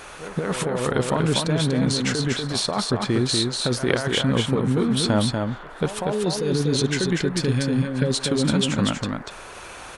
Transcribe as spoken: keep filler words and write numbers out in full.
Therefore, if understanding is attributed to Socrates as the action of what moves him, it follows that it is attributed to him as to an instrument.